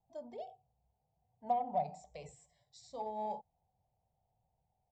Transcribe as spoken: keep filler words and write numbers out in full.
the non-white space. So